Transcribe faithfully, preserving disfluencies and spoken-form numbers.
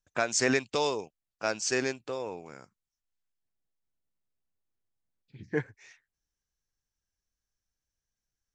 Cancelen todo, cancelen todo, weón.